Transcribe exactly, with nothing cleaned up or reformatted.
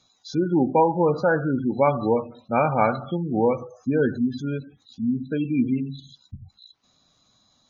此组包括赛事主办国南韩、中国、吉尔吉斯及菲律宾。